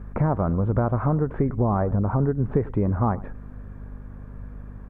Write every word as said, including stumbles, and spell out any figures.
cavern was about one hundred feet wide and one hundred fifty in height.